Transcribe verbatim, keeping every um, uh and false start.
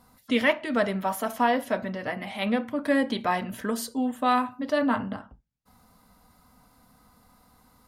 Direkt über dem Wasserfall verbindet eine Hängebrücke die beiden Flussufer miteinander.